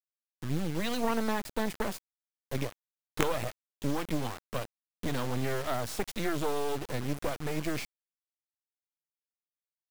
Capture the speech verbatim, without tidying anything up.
If you really want to max bench press, again, go ahead. Do what you want. But, you know, when you're uh, sixty years old and you've got major